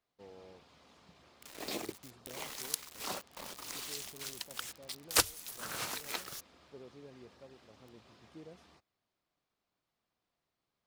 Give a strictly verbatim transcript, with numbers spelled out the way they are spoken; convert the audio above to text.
pero tienes libertad de trabajar lo que tú quieras.